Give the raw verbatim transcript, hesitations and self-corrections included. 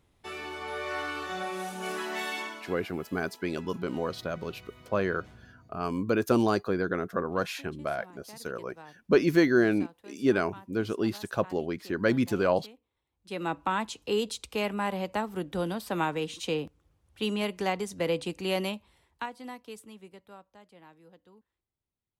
Situation with Mats being a little bit more established player. Um, but it's unlikely they're going to try to rush him back necessarily. But you figure in, you know, there's at least a couple of weeks here, maybe to the All-Star. જેમાં પાંચ aged કેરમાં રહેતા વૃદ્ધોનો સમાવેશ છે. Premier ગ્લાડિસ બેરેજિક્લિયને આજના કેસની વિગતો આપતા જણાવ્યું હતું